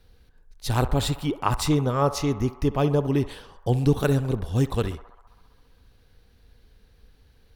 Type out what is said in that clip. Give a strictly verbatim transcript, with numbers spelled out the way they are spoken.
চারপাশে কি আছে না আছে দেখতে পাই না বলে অন্ধকারে আমার ভয় করে।